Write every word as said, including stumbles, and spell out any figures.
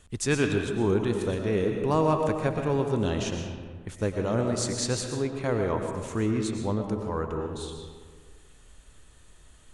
Its editors would, if they dared, blow up the capital of the nation, if they could only successfully carry off the frieze of one of the corridors.